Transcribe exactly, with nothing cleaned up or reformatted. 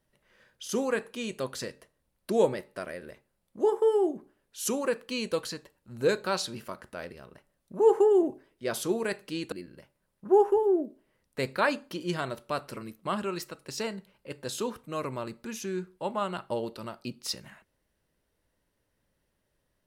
Suuret kiitokset Tuomettarelle. Wuhuu! Suuret kiitokset The Kasvifaktailijalle. Wuhuu! Ja suuret kiitokset. Wuhuu! Te kaikki ihanat patronit mahdollistatte sen, että Suht Normaali pysyy omana outona itsenään.